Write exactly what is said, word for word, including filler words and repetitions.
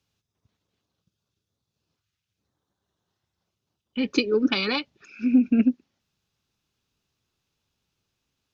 Ê, chị cũng thế đấy.